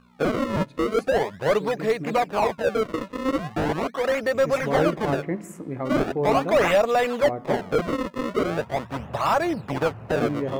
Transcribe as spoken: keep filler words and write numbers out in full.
বরবুক ହେଇଥିବା ଫ୍ଲାଇଟ୍ ବରୁ କରେଇ ଦେବେ ବୋଲି ଜାଣିଥିଲେ we have the four airline ଭାରି ବିରକ୍ତ